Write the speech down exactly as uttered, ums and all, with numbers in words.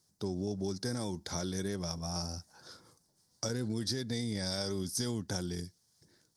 तो वो बोलते ना उठा ले रे बाबा, अरे मुझे नहीं यार उसे उठा ले।